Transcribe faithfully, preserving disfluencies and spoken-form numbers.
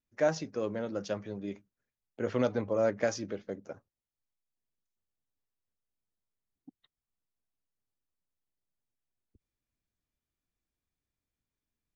casi todo menos la Champions League, pero fue una temporada casi perfecta.